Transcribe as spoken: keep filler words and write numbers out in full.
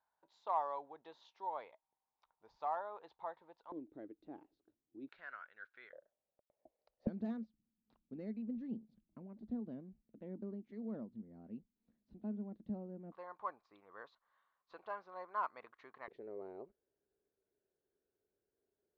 sorrow would destroy it. The sorrow is part of its own private task. We cannot interfere. Sometimes, when they're deep in dreams, I want to tell them that they are building true worlds in reality. Sometimes I want to tell them of their importance to the universe. Sometimes when I have not made a true connection in a while.